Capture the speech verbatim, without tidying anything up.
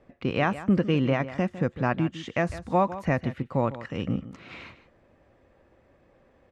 die ersten drei Lehrkräfte für Plattdeutsch erst Sprachzertifikat kriegen.